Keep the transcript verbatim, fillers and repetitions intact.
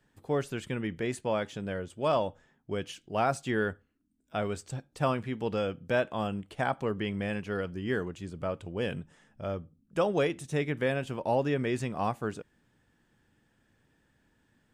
Of course, there's going to be baseball action there as well, which last year I was t- telling people to bet on Kapler being manager of the year, which he's about to win. Uh, don't wait to take advantage of all the amazing offers.